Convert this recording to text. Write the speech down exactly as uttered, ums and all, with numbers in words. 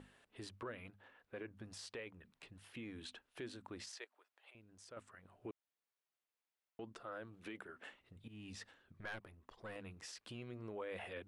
His brain, that had been stagnant, confused, physically sick with pain and suffering, was old-time vigor and ease, mapping, planning, scheming the way ahead,